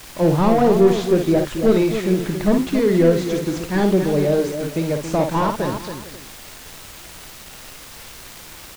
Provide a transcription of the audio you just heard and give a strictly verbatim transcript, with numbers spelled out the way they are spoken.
Oh, how I wish that the explanation could come to your ears just as candidly as the thing itself happened.